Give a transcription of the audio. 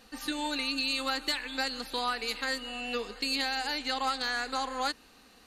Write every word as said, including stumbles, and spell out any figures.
رسوله وتعمل صالحا نؤتها أجرها مرة